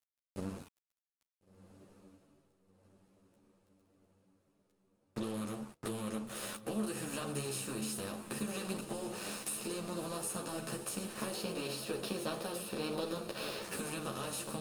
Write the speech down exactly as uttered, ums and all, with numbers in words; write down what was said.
Doğru, doğru. Orada Hürrem değişiyor işte ya. Hürrem'in o Süleyman'a olan sadakati her şeyi değiştiriyor ki zaten Süleyman'ın Hürrem'e aşık